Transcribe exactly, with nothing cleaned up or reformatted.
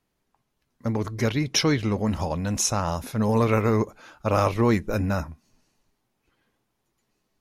Mae modd gyrru trwy'r lôn hon yn saff yn ôl yr arwydd yna.